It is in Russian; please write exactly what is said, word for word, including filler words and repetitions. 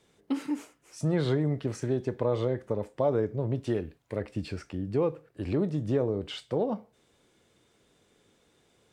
снежинки в свете прожекторов, падает, ну, метель практически идет. И люди делают что?